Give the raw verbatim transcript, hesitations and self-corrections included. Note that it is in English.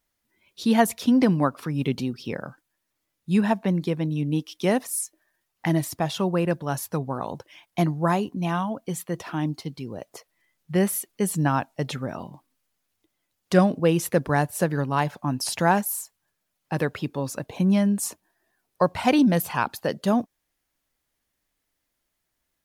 He has kingdom work for you to do here. You have been given unique gifts and a special way to bless the world, and right now is the time to do it. This is not a drill. Don't waste the breaths of your life on stress, other people's opinions, or petty mishaps that don't